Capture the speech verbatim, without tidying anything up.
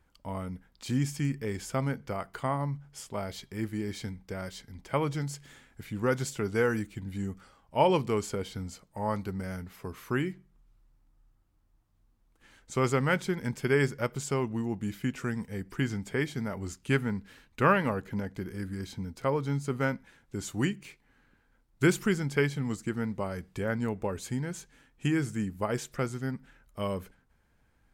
on gcasummit.com slash aviation dash intelligence. If you register there, you can view all of those sessions on demand for free. So as I mentioned, in today's episode, we will be featuring a presentation that was given during our Connected Aviation Intelligence event this week. This presentation was given by Daniel Barcenas. He is the Vice President of